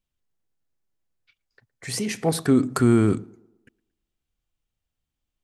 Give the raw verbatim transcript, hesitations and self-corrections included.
Tu sais, je pense que, que